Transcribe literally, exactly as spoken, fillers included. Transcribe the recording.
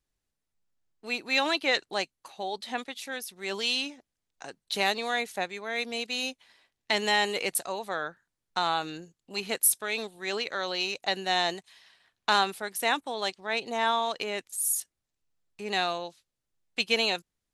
We we only get like cold temperatures really uh, January, February maybe, and then it's over. Um, we hit spring really early, and then um, for example, like right now it's, you know, beginning of